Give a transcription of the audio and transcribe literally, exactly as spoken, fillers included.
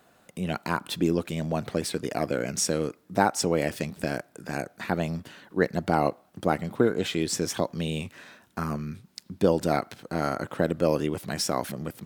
you know, apt to be looking in one place or the other. And so that's the way I think that that having written about Black and queer issues has helped me um, build up uh, a credibility with myself and with